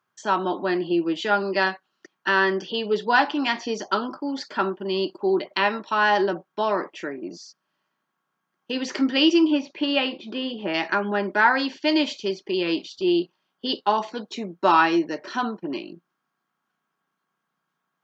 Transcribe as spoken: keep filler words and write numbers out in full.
some when he was younger, and he was working at his uncle's company called Empire Laboratories. He was completing his PhD here, and when Barry finished his PhD, he offered to buy the company.